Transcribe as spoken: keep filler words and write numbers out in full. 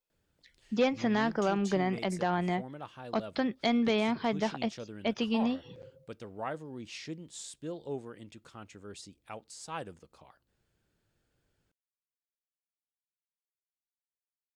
диэн сынаа кылам гынан элдэҕинэ. Оттон эн бэйэн хайдах этигини. But the rivalry shouldn't spill over into controversy outside of the car.